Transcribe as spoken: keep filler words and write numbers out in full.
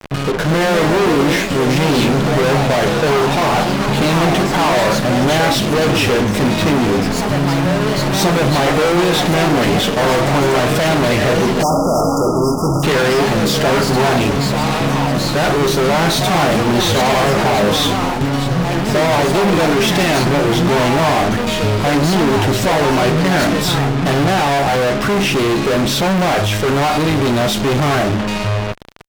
The Khmer Rouge regime, led by Pol Pot, came into power and mass bloodshed continued. Some of my earliest memories are of when my family had to pack up that we could carry and start running. That was the last time we saw our house. Though I didn't understand what was going on, I knew to follow my parents, and now I appreciate them so much for not leaving us behind.